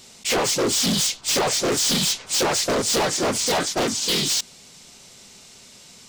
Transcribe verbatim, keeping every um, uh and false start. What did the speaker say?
Shots for cease, shots for cease, shots for, shots for, shots for cease.